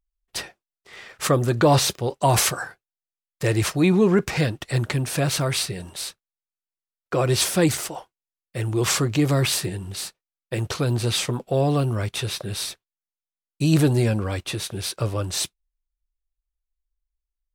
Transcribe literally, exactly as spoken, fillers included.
from the gospel offer that if we will repent and confess our sins, God is faithful and will forgive our sins and cleanse us from all unrighteousness, even the unrighteousness of unspeakable